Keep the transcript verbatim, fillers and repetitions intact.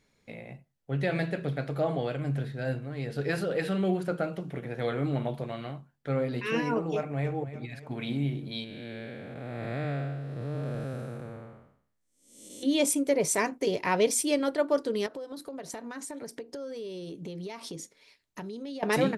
Eh, últimamente pues me ha tocado moverme entre ciudades, ¿no? Y eso, eso, eso no me gusta tanto porque se vuelve monótono, ¿no? Pero el hecho de ir Ah, a un ok. lugar nuevo y descubrir y... Y es interesante. A ver si en otra oportunidad podemos conversar más al respecto de, de viajes. A mí me llamaron a